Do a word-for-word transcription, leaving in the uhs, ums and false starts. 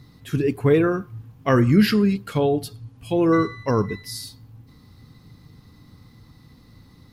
to the equator are usually called polar orbits.